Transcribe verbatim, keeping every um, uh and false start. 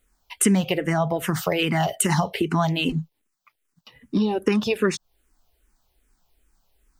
to make it available for free to, to help people in need. You know, thank you for